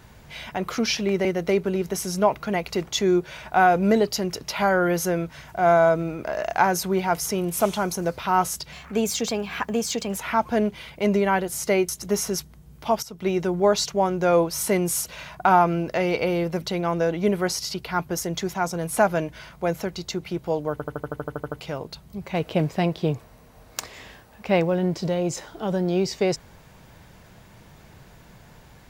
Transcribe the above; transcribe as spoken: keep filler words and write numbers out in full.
And crucially, they, that they believe this is not connected to uh, militant terrorism, um, as we have seen sometimes in the past. These, shooting ha these shootings happen in the United States. This is possibly the worst one, though, since um, a, a, the shooting on the university campus in two thousand seven, when thirty-two people were killed. Okay, Kim, thank you. Okay, well, in today's other news, first